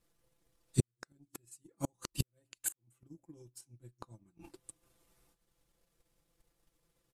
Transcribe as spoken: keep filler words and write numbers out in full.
Ihr könnte sie auch direkt vom Fluglotsen bekommen.